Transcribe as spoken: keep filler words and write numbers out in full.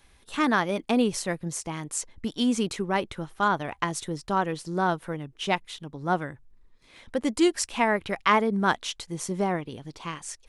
cannot in any circumstance be easy to write to a father as to his daughter's love for an objectionable lover. But the Duke's character added much to the severity of the task.